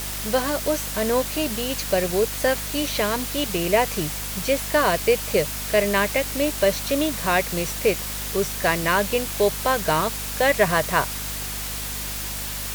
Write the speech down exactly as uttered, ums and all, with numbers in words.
वह उस अनोखे बीज पर्वोत्सव की शाम की बेला थी, जिसका आतिथ्य, कर्नाटक में पश्चिमी घाट में स्थित, उसका नागिन पोप्पा गाँव, कर रहा था।